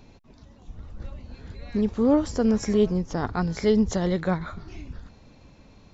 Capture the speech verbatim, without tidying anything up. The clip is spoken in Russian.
не просто наследница а наследница олигарха